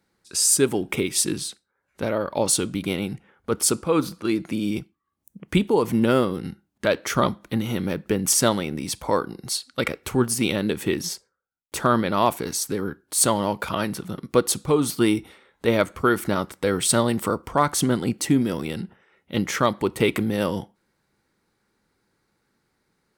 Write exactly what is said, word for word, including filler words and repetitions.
civil cases that are also beginning. But supposedly the people have known that Trump and him had been selling these pardons. Like at, towards the end of his term in office, they were selling all kinds of them. But supposedly they have proof now that they were selling for approximately two million dollars, and Trump would take a mill.